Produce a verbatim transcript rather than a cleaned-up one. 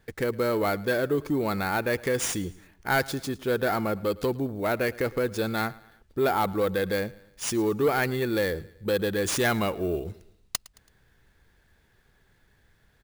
ke be wòade eɖokui wɔna aɖeke si atsi tsitre ɖe amegbetɔ bubu aɖeke ƒe dzena kple ablɔɖeɖe si wòɖo anyi le gbeɖeɖe sia me o.